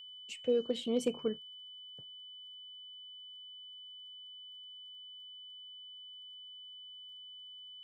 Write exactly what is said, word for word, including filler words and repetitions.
tu peux continuer, c'est cool.